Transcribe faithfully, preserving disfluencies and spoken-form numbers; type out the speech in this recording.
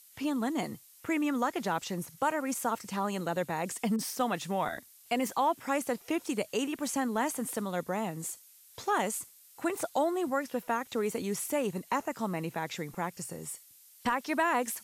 European linen, premium luggage options, buttery soft Italian leather bags, and so much more. And is all priced at fifty to eighty percent less than similar brands. Plus, Quince only works with factories that use safe and ethical manufacturing practices. Pack your bags